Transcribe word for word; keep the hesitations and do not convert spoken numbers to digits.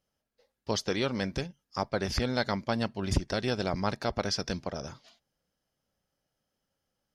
Posteriormente, apareció en la campaña publicitaria de la marca para esa temporada.